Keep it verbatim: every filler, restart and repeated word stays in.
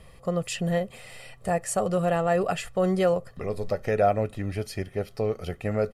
konočné, tak sa odohrávajú až v pondelok. Bylo to také dáno tím, že církev to, řekněme,